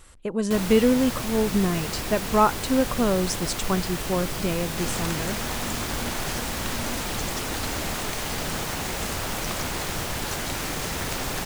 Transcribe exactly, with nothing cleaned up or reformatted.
It was a bitterly cold night that brought to a close this twenty-fourth day of December.